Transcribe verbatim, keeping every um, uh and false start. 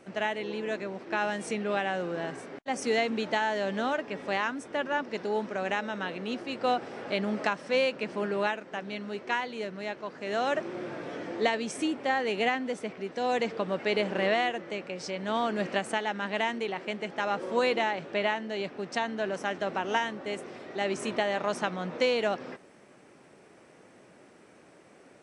encontrar el libro que buscaban sin lugar a dudas. La ciudad invitada de honor, que fue Ámsterdam, que tuvo un programa magnífico en un café, que fue un lugar también muy cálido y muy acogedor. La visita de grandes escritores como Pérez Reverte, que llenó nuestra sala más grande y la gente estaba afuera esperando y escuchando los altoparlantes. La visita de Rosa Montero.